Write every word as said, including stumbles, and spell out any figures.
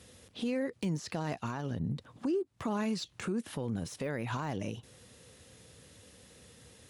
Here in Sky Island, we prize truthfulness very highly.